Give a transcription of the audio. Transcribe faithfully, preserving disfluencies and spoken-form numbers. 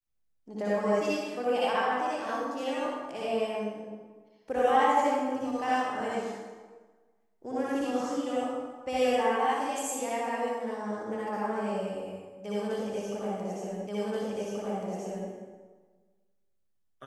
No te lo puedo decir, porque aparte aún quiero eh, probar a hacer un último cambio, a ver, un último giro, pero la verdad es que ya cabe una, una cama de, de uno coma treinta y cinco la habitación, de uno coma treinta y cinco la habitación.